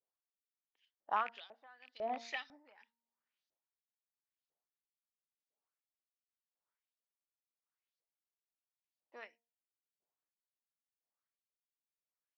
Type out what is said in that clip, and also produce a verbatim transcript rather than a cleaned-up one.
然后主要是要跟别人商量。对。